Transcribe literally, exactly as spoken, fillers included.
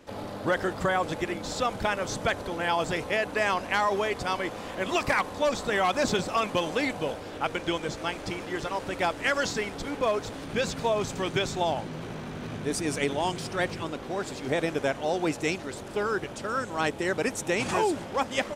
Record crowds are getting some kind of spectacle now as they head down our way, Tommy. And look how close they are. This is unbelievable. I've been doing this nineteen years. I don't think I've ever seen two boats this close for this long. This is a long stretch on the course as you head into that always dangerous third turn right there, but it's dangerous. Oh. Right, yeah.